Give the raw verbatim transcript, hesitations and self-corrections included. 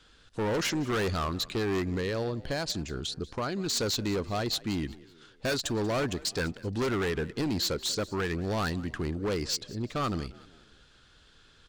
For ocean greyhounds carrying mail and passengers, the prime necessity of high speed has to a large extent obliterated any such separating line between waste and economy.